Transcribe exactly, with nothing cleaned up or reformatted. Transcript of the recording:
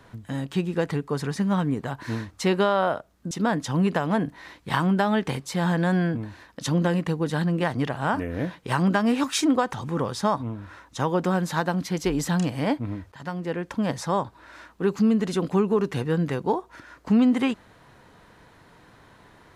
계기가 될 것으로 생각합니다. 음. 제가 하지만 정의당은 양당을 대체하는 음. 정당이 되고자 하는 게 아니라 네. 양당의 혁신과 더불어서 음. 적어도 한 사당 체제 이상의 음. 다당제를 통해서 우리 국민들이 좀 골고루 대변되고 국민들의